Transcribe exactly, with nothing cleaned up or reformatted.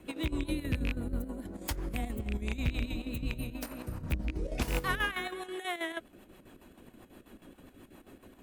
between you and me. I will never